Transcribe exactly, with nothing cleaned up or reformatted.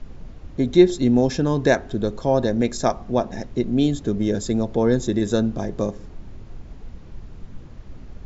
It gives emotional depth to the core that makes up what it means to be a Singaporean citizen by birth.